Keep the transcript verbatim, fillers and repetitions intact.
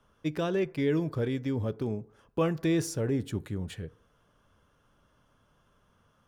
ગઈકાલે કેળું ખરીદ્યું હતું પણ તે સડી ચૂક્યું છે.